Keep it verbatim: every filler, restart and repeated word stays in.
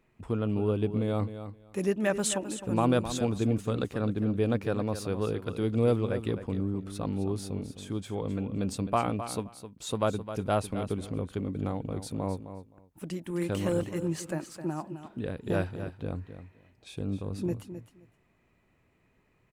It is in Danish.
på en eller anden måde er lidt mere... Det er lidt mere personligt. Det er meget mere personligt, det mine forældre kalder mig, det mine venner kalder mig, så jeg ved ikke. Og det er jo ikke noget, jeg vil reagere på nu på samme måde som syvogtyve-årig, men, men som barn, så, så var det det værste, man gjorde, ligesom at lave grin med mit navn, og ikke så meget... Fordi du ikke havde et etnisk dansk navn. Ja, ja, ja, det er sjældent også.